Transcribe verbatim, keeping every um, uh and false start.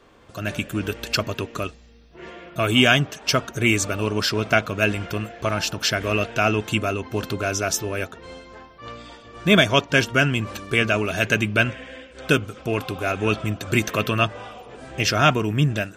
a neki küldött csapatokkal. A hiányt csak részben orvosolták a Wellington parancsnoksága alatt álló kiváló portugál zászlóaljak. Némely hadtestben, mint például a hetedikben, több portugál volt, mint brit katona, és a háború minden